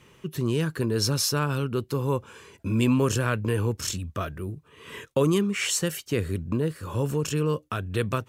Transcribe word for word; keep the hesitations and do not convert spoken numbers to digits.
nějak nezasáhl do toho mimořádného případu, o němž se v těch dnech hovořilo a debatovalo